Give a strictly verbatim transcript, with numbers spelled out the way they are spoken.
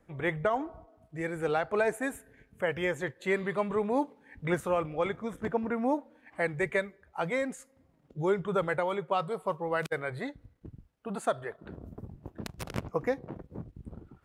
breakdown, there is a lipolysis, fatty acid chain become removed, glycerol molecules become removed, and they can again go into the metabolic pathway for provide energy to the subject. Okay.